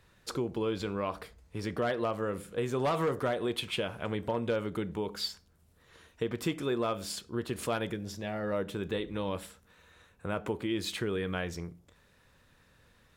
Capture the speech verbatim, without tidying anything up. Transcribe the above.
School blues and rock. He's a great lover of he's a lover of great literature, and we bond over good books. He particularly loves Richard Flanagan's Narrow Road to the Deep North, and that book is truly amazing.